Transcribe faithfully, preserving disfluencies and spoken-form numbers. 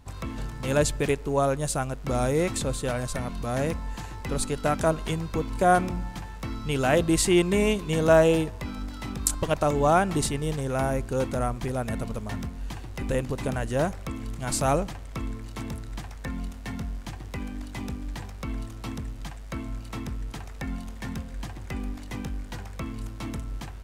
Nilai spiritualnya sangat baik, sosialnya sangat baik. Terus kita akan inputkan nilai di sini, nilai pengetahuan, di sini nilai keterampilan ya teman-teman. Kita inputkan aja ngasal.